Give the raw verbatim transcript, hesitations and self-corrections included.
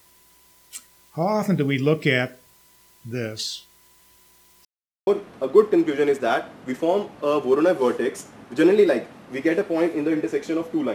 How often do we look at this? A good conclusion is that we form a Voronoi vertex, generally like we get a point in the intersection of two lines.